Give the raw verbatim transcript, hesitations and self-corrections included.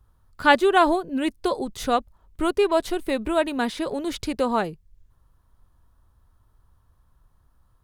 খাজুরাহো নৃত্য উৎসব প্রতি বছর ফেব্রুয়ারি মাসে অনুষ্ঠিত হয়।